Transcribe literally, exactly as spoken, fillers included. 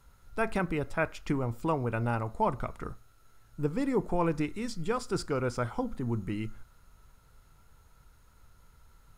that can be attached to and flown with a nano quadcopter. The video quality is just as good as I hoped it would be,